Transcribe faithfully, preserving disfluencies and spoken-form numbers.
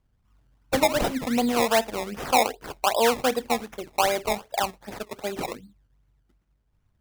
Delivered into mineral resins, salts are also deposited via dust and precipitation.